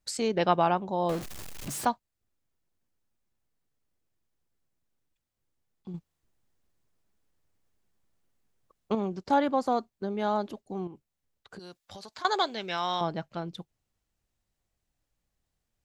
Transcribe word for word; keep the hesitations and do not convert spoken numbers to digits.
혹시 내가 말한 거 있어? 응, 응, 느타리 버섯 넣으면 조금 그 버섯 하나만 넣으면 약간 좀